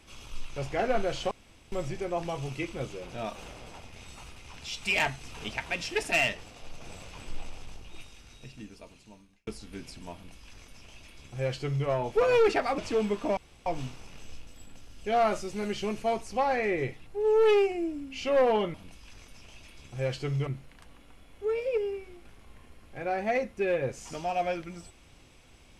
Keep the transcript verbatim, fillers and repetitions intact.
Das Geile an der Shop, man sieht dann auch mal, wo Gegner sind. Ja. Stirbt! Ich hab meinen Schlüssel! Ich liebe es ab und zu mal mit dem Schlüssel wild zu machen. Ach ja, stimmt, nur auf. Uh, ich habe Ambitionen bekommen! Ja, es ist nämlich schon V zwei! Ui. Schon! Ach ja, stimmt, nur. Ui. And I hate this! Normalerweise bin ich